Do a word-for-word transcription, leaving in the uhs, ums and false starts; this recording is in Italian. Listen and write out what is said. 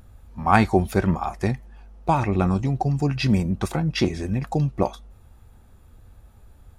mai confermate, parlano di un coinvolgimento francese nel complotto.